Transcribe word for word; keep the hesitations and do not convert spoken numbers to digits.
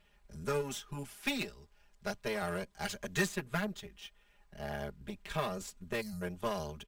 And those who feel that they are at a disadvantage uh, because they are involved